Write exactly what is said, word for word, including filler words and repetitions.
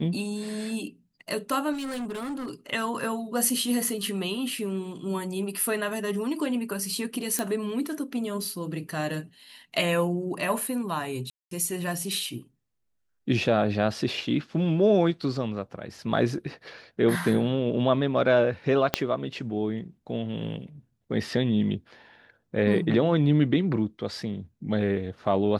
Hum. E eu tava me lembrando, eu, eu assisti recentemente um, um anime que foi, na verdade, o único anime que eu assisti. Eu queria saber muito a tua opinião sobre, cara. É o Elfen Lied. Não sei se você já assistiu. Já, já assisti, foi muitos anos atrás, mas eu tenho um- uma memória relativamente boa em- com, com esse anime. É, ele é um Uhum. anime bem bruto, assim, é, falou